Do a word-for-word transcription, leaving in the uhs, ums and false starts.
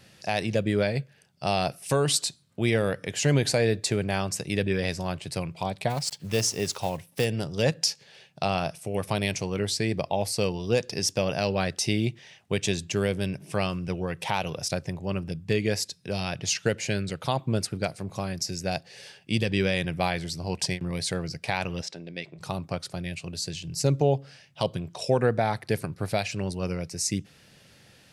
at E W A. Uh, first, we are extremely excited to announce that E W A has launched its own podcast. This is called FinLit uh, for financial literacy, but also Lit is spelled L Y T, which is driven from the word catalyst. I think one of the biggest uh, descriptions or compliments we've got from clients is that E W A and advisors and the whole team really serve as a catalyst into making complex financial decisions simple, helping quarterback different professionals, whether it's a C P A